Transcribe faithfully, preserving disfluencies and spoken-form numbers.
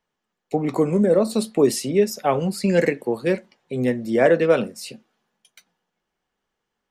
Publicó numerosas poesías aún sin recoger en el Diario de Valencia.